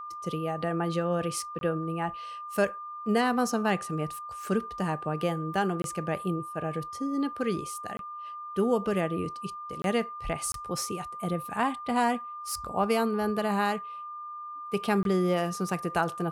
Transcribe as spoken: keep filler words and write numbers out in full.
utreder, man gör riskbedömningar. För när man som verksamhet får upp det här på agendan och vi ska börja införa rutiner på register, då börjar det ju ett ytterligare press på att se att är det värt det här? Ska vi använda det här? Det kan bli som sagt ett alternativ